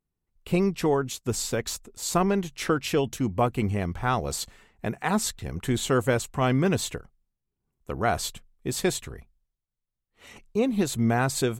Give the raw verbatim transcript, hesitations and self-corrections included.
King George the Sixth summoned Churchill to Buckingham Palace and asked him to serve as Prime Minister. The rest is history. In his massive